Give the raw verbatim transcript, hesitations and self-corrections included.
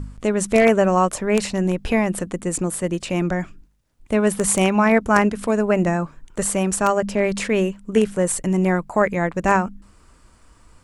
There was very little alteration in the appearance of the dismal city chamber. There was the same wire blind before the window, the same solitary tree, leafless, in the narrow courtyard without.